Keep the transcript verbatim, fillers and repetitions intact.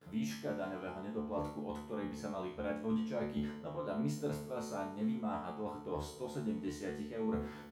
Výška daňového nedoplatku, od ktorej by sa mali brať vodičáky, no podľa ministerstva sa nevymáha dlh do stosedemdesiat eur.